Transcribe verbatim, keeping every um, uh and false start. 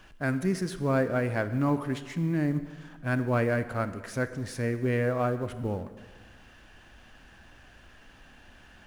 And this is why I have no Christian name and why I can't exactly say where I was born.